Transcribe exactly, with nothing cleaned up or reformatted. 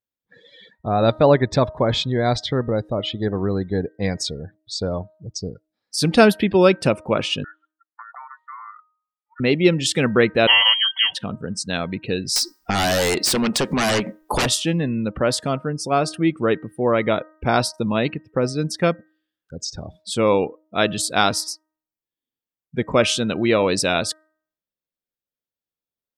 Uh, that felt like a tough question you asked her, but I thought she gave a really good answer. So that's it. Sometimes people like tough questions. Maybe I'm just going to break that press conference now because I someone took my question in the press conference last week right before I got past the mic at the President's Cup. That's tough. So I just asked the question that we always ask.